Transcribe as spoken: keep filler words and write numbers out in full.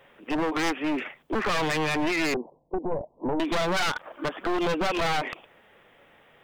ဒီမိုကရေစီဥဆောင်နိုင်ငံကြီးတွေဒီကမူလကမစကူလဇမာ